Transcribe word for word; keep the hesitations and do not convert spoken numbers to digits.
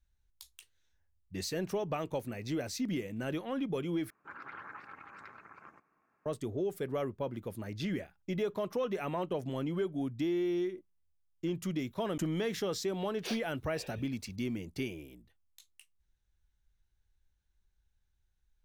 The Central Bank of Nigeria C B N na the only body wey across the whole Federal Republic of Nigeria. E dey control the amount of money wey go dey into the economy to make sure say monetary and price stability dey maintained.